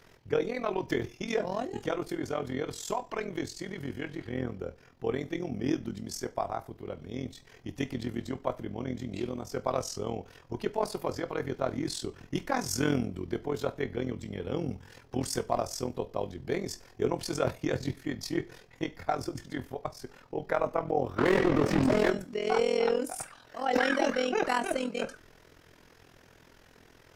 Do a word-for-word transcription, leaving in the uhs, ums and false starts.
Ganhei na loteria Olha. e quero utilizar o dinheiro só para investir e viver de renda. Porém, tenho medo de me separar futuramente e ter que dividir o patrimônio em dinheiro na separação. O que posso fazer para evitar isso? E casando, depois de já ter ganho o dinheirão por separação total de bens, eu não precisaria dividir em caso de divórcio. O cara tá morrendo de medo. Meu Deus! Olha, ainda bem que tá ascendente.